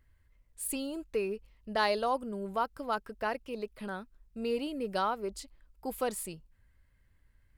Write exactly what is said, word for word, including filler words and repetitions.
Scene ਤੇ dialog ਨੂੰ ਵੱਖ-ਵੱਖ ਕਰਕੇ ਲਿਖਣਾ ਮੇਰੀ ਨਿਗਾਹ ਵਿਚ ਕੁਫਰ ਸੀ.